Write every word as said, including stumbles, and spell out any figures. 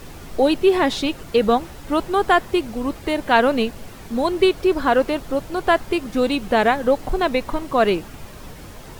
ঐতিহাসিক এবং প্রত্নতাত্ত্বিক গুরুত্বের কারণে মন্দিরটি ভারতের প্রত্নতাত্ত্বিক জরিপ দ্বারা রক্ষণাবেক্ষণ করে।